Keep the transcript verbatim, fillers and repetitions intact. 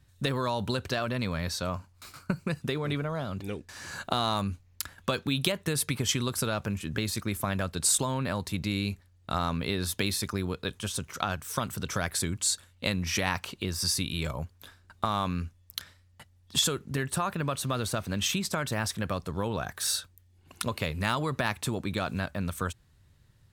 they were all blipped out anyway, so they weren't even around. Nope. Um, but we get this because she looks it up and should basically find out that Sloan Ltd um, is basically what, just a, a front for the tracksuits, and Jack is the C E O. Um, so they're talking about some other stuff, and then she starts asking about the Rolex. Okay, now we're back to what we got in, in the first.